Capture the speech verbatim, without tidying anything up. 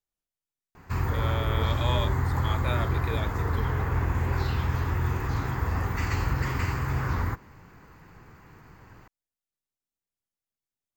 اه آه، سمعتها قبل كده على التيك توك.